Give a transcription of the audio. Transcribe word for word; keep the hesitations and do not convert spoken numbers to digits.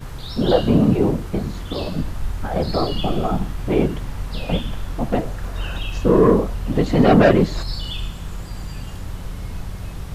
Loving you is so. I don't wanna wait. Wait. Okay. So this is a very